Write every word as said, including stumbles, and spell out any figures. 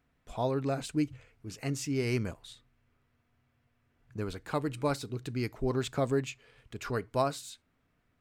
Pollard last week. It was N C A A Mills. There was a coverage bust that looked to be a quarters coverage. Detroit busts.